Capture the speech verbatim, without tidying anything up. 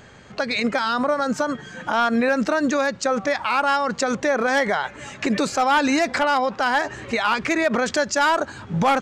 तक इनका आमरण अनशन निरंतरन जो है चलते आ रहा है और चलते रहेगा। किंतु सवाल ये खड़ा होता है कि आखिर ये भ्रष्टाचार बढ़